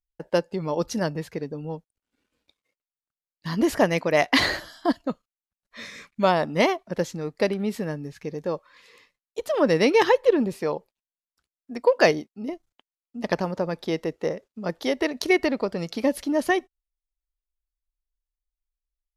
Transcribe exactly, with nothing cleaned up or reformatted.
ったっていう、まあ、オチなんですけれども、何ですかね、これ。あの、まあね、私のうっかりミスなんですけれど、いつもね、電源入ってるんですよ。で、今回ね、なんかたまたま消えてて、まあ、消えてる切れてることに気がつきなさいっ